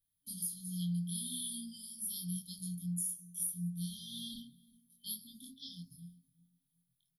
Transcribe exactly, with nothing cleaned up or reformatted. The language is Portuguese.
Eles fazem amiguinhos, e aí de repente tem que se, que se mudar, e é complicado.